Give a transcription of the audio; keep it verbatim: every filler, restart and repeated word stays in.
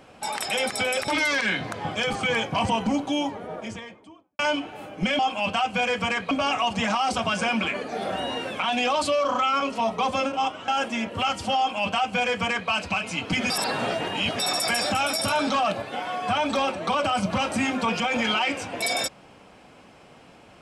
If of Obuku is a two-time member of that very, very member of the House of Assembly. And he also ran for governor under the platform of that very, very bad party. Thank, thank God, thank God, God has brought him to join the light.